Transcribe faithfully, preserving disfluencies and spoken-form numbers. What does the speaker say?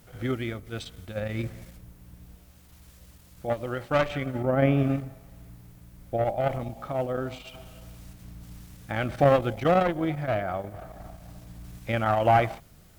beauty of this day, for the refreshing rain, for autumn colors, and for the joy we have in our life